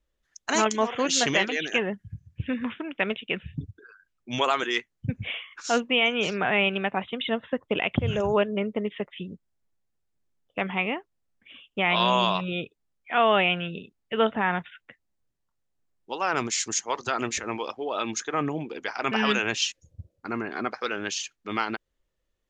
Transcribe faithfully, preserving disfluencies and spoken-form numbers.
انا هو هكتب المفروض ورقه ما شمال تعملش يعني. كده. المفروض ما تعملش كده. امال اعمل ايه؟ قصدي يعني ما يعني ما تعشمش نفسك في الاكل اللي هو ان انت نفسك فيه. فاهم حاجه اه يعني؟ اه يعني اضغط على نفسك. والله انا مش مش حوار ده، انا مش انا ب- هو المشكله انهم ب- انا بحاول امم. انشف. انا م- انا بحاول انشف بمعنى